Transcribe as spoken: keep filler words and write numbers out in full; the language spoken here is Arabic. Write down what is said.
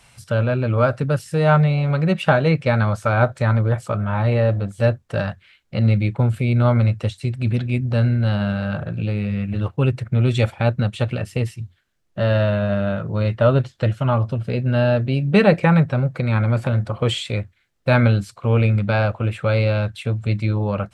استغلال للوقت، بس يعني ما اكدبش عليك يعني، هو ساعات يعني بيحصل معايا بالذات آه، ان بيكون في نوع من التشتيت كبير جدا آه، ل- لدخول التكنولوجيا في حياتنا بشكل اساسي. آه، وتواجد التليفون على طول في ايدنا بيجبرك، يعني انت ممكن يعني مثلا تخش تعمل سكرولينج بقى كل شوية، تشوف فيديو ورا